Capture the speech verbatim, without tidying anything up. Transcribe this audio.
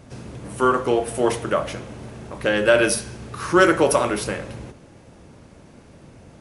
vertical force production. Okay, that is critical to understand.